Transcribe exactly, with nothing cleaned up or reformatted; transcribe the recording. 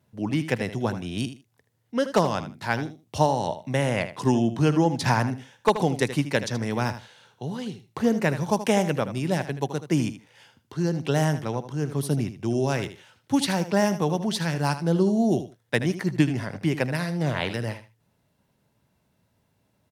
บูลลี่กันในทุกวันนี้เมื่อก่อนทั้งพ่อแม่ครูเพื่อนร่วมชั้นก็คงจะคิดกันใช่ไหมว่าโอ้ยเพื่อนกันเขาก็แกล้งกันแบบนี้แหละเป็นปกติเพื่อนแกล้งแปลว่าเพื่อนเขาสนิทด้วยผู้ชายแกล้งแปลว่าผู้ชายรักนะลูกแต่นี่คือดึงหางเปียกันหน้าหงายเลยนะ